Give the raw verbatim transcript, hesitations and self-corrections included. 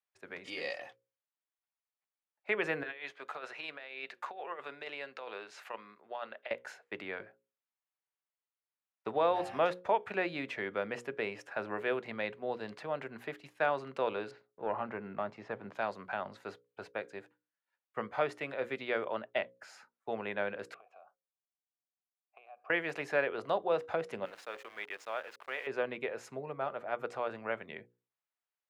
the beast. Yeah. He was in the news because he made a quarter of a million dollars from one X video. The world's Man. most popular YouTuber, Mister Beast, has revealed he made more than two hundred fifty thousand dollars, or one hundred ninety-seven thousand pounds for perspective, from posting a video on X, formerly known as Twitter. He had previously said it was not worth posting on the social media site as creators only get a small amount of advertising revenue.